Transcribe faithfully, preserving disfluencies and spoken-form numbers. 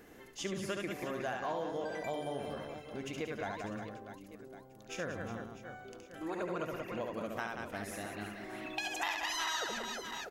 She was looking for that all, all over. Would you give it back to her? Sure, no. I wonder what would have happened if I said no.